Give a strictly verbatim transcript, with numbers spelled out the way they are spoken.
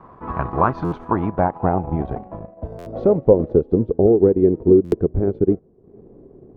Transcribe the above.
and license-free background music. Some phone systems already include the capacity